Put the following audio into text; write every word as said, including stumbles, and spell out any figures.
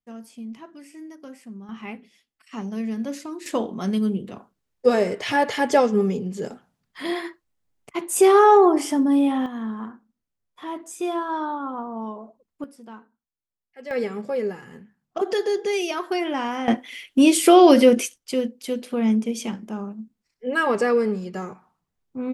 表情，她不是那个什么，还砍了人的双手吗？那个女的，对，她，她叫什么名字？她叫什么呀？她叫不知道。她叫杨慧兰。哦，对对对，杨慧兰，你一说我就就就突然就想到了。那我再问你一道，嗯，